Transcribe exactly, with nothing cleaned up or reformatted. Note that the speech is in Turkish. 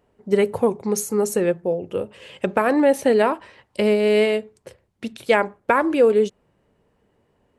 Direkt korkmasına sebep oldu. Ya ben mesela eee, bir, yani ben biyoloji